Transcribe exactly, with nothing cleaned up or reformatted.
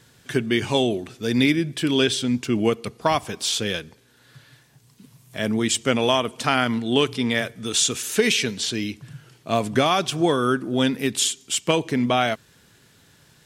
could behold. They needed to listen to what the prophets said. And we spent a lot of time looking at the sufficiency of God's word when it's spoken by a